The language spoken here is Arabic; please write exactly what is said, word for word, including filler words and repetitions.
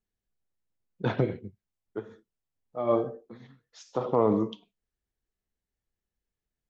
اه، استغفر الله.